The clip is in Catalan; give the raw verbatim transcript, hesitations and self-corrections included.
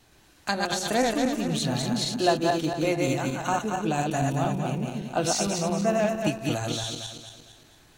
En els tres últims anys, la Viquipèdia ha doblat anualment el seu nombre d'articles.